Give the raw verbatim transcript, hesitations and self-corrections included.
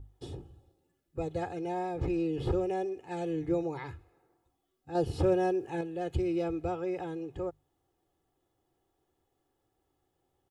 بدأنا في سنن الجمعة، السنن التي ينبغي أن